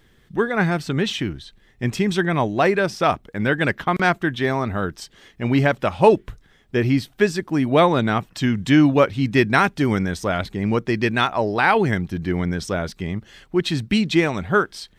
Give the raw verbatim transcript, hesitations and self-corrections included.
we're going to have some issues. And teams are going to light us up, and they're going to come after Jalen Hurts. And we have to hope that he's physically well enough to do what he did not do in this last game, what they did not allow him to do in this last game, which is be Jalen Hurts.